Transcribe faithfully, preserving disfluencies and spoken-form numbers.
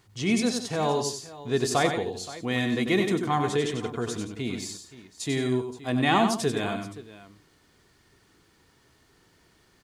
Jesus tells the disciples, when they get into a conversation with a person of peace, to announce to them